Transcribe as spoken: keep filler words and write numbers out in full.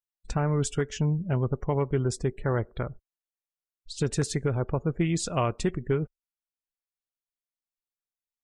time restriction, and with a probabilistic character. Statistical hypotheses are typical